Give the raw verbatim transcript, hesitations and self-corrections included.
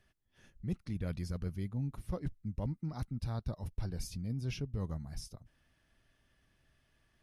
Mitglieder dieser Bewegung verübten Bombenattentate auf palästinensische Bürgermeister.